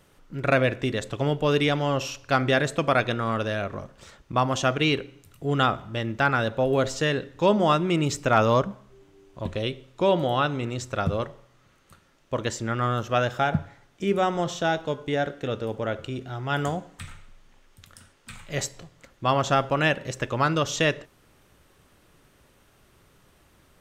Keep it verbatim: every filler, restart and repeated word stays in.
revertir esto? ¿Cómo podríamos cambiar esto para que no nos dé error? Vamos a abrir una ventana de PowerShell como administrador, ¿ok? Como administrador, porque si no, no nos va a dejar. Y vamos a copiar, que lo tengo por aquí a mano, esto. Vamos a poner este comando set